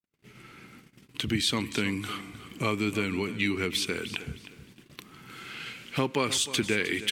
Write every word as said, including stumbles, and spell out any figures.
to be something other than what you have said. Help us today